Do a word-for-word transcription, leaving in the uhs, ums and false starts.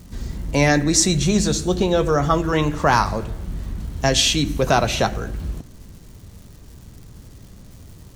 And we see Jesus looking over a hungering crowd as sheep without a shepherd.